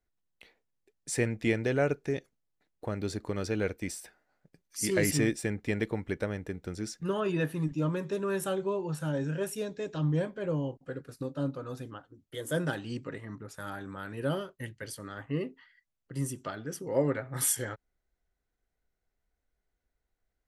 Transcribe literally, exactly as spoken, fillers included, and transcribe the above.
Se entiende el arte cuando se conoce el artista. Y Sí, ahí se, sí. se entiende completamente. Entonces, No, y definitivamente no es algo, o sea, es reciente también, pero, pero pues no tanto, ¿no? Se ima- piensa en Dalí, por ejemplo, o sea, el man era el personaje principal de su obra, o sea.